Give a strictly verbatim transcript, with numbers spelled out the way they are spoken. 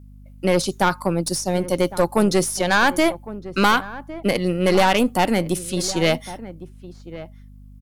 nelle città, come giustamente detto, congestionate, ma nel, nelle aree interne è difficile.